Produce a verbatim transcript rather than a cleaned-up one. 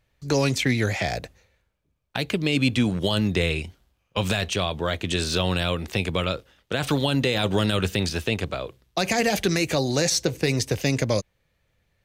going through your head? I could maybe do one day of that job where I could just zone out and think about it. But after one day, I'd run out of things to think about. Like I'd have to make a list of things to think about.